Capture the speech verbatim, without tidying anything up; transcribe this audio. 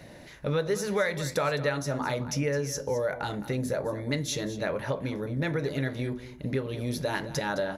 But this is where I just jotted down some ideas or um, things that were mentioned that would help me remember the interview and be able to use that data